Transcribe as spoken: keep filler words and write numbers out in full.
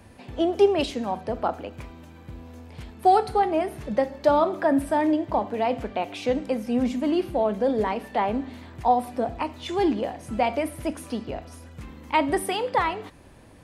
intimation of the public. Fourth one is the term concerning copyright protection is usually for the lifetime of the actual years, that is sixty years. At the same time,